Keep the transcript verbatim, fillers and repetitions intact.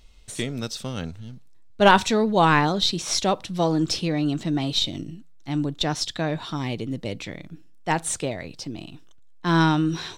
game, that's fine. Yep. But after a while, she stopped volunteering information and would just go hide in the bedroom. That's scary to me. Um,